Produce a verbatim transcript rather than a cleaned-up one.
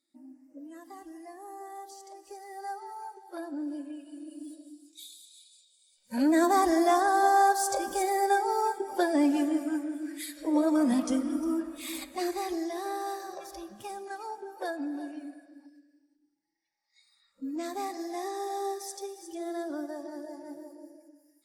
Now that love's taken over me, now that love's taken over you, what will I do? Now that love's taken over me, now that love's taken over.